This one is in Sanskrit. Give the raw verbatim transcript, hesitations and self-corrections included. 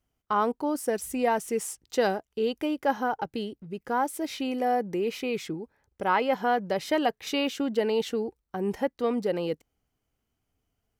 आन्कोसर्सियासिस् च एकैकः अपि विकासशील देशेषु प्रायः दशलक्षेषु जनेषु अन्धत्वं जनयति।